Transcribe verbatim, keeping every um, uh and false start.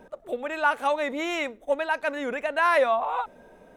ผมไม่ได้รักเขาไงพี่คนไม่รักกันจะอยู่ด้วยกันได้หรอ